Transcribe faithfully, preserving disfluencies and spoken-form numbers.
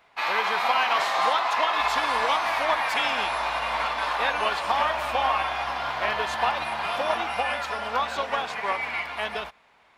There's your finals, one twenty-two, one fourteen. It was hard fought, and despite forty points from Russell Westbrook and the